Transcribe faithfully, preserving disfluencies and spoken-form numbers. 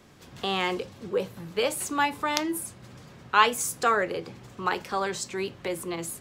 And with this, my friends, I started my Color Street business